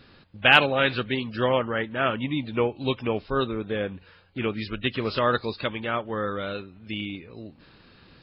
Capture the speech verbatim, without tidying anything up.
battle lines are being drawn right now. And you need to know, look no further than, you know, these ridiculous articles coming out where uh, the